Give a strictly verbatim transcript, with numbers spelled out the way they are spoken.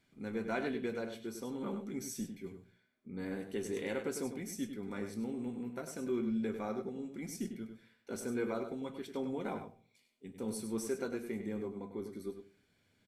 Na verdade, a liberdade de expressão não é um princípio, né? Quer dizer, era para ser um princípio, mas não está sendo levado como um princípio, está sendo levado como uma questão moral. Então, se você está defendendo alguma coisa que os outros